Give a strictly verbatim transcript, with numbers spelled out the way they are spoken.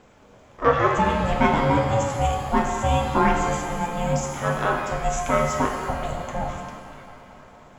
Perhaps new development is with what sane voices in the news come out to discuss what could be improved.